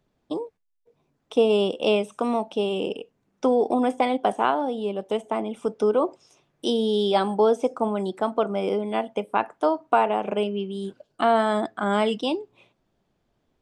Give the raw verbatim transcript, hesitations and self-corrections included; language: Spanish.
que es como que tú, uno está en el pasado y el otro está en el futuro y ambos se comunican por medio de un artefacto para revivir a, a alguien